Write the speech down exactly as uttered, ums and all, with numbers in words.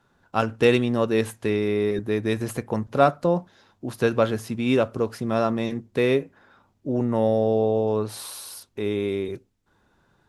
Al término de este, de, de- de este contrato, usted va a recibir aproximadamente unos, eh,